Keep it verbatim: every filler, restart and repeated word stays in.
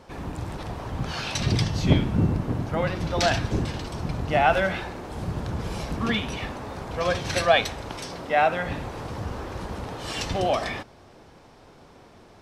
Two, throw it into the left. Gather. Three, throw it into the right. Gather. Four.